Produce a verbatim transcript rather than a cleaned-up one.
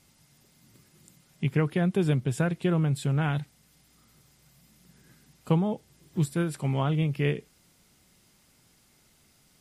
Y creo que antes de empezar quiero mencionar cómo ustedes, como alguien que